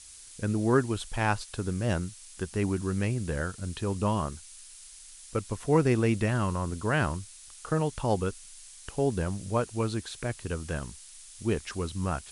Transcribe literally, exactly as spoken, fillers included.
And the word was passed to the men that they would remain there until dawn. But before they lay down on the ground, Colonel Talbot told them what was expected of them, which was much.